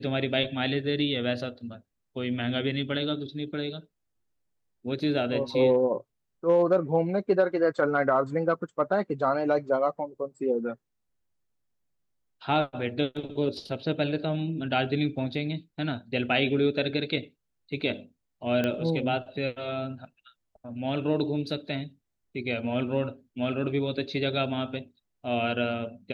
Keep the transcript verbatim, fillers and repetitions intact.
तुम्हारी bike mileage दे रही है वैसा तुम्हारा कोई महंगा भी नहीं पड़ेगा, कुछ नहीं पड़ेगा। वो चीज़ ज़्यादा अच्छी है। ओहो। तो उधर घूमने किधर किधर चलना है? दार्जिलिंग का कुछ पता है कि जाने लायक जगह कौन कौन सी है उधर? हाँ बेटे को सबसे पहले तो हम दार्जिलिंग पहुंचेंगे, है ना, जलपाईगुड़ी उतर करके। ठीक है। और उसके हम्म। बाद फिर अ, मॉल रोड घूम सकते हैं। ठीक है, मॉल रोड, मॉल रोड भी बहुत अच्छी जगह है वहाँ पे। और